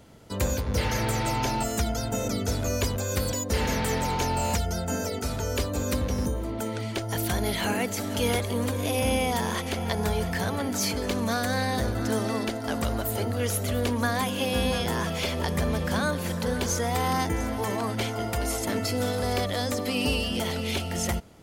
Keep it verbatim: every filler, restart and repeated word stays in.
Hard to get in air. I know you're coming to my door. I run my fingers through my hair. I got my confidence at war. And it's time to let us be. 'Cause I